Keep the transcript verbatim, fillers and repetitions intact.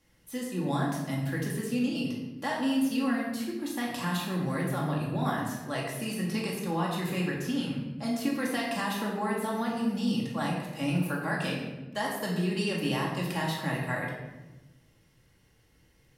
As you want and purchase as you need. That means you earn two percent cash rewards on what you want, like season tickets to watch your favorite team, and two percent cash rewards on what you need, like paying for parking. That's the beauty of the Active Cash credit card.